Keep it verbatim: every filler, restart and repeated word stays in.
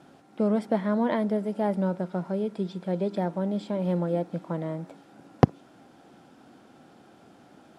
درست به همان اندازه که از نابغه‌های دیجیتالی جوانشان حمایت می‌کنند.